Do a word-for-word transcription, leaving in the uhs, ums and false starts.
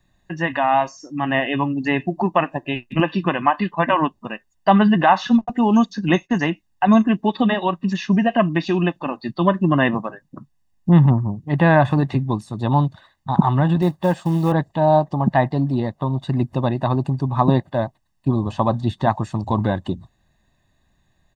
যে গাছ মানে এবং যে পুকুর পাড়ে থাকে এগুলো কি করে মাটির ক্ষয়টাও রোধ করে। তো আমরা যদি গাছ সম্পর্কে অনুচ্ছেদ লিখতে যাই, আমি মনে করি প্রথমে ওর কিছু সুবিধাটা বেশি উল্লেখ করা উচিত। তোমার কি মনে হয় এই ব্যাপারে? হম হম হম এটা আসলে ঠিক বলছো। যেমন আ- আমরা যদি একটা সুন্দর একটা তোমার টাইটেল দিয়ে একটা অনুচ্ছেদ লিখতে পারি, তাহলে কিন্তু ভালো একটা কি বলবো সবার দৃষ্টি আকর্ষণ করবে আর কি।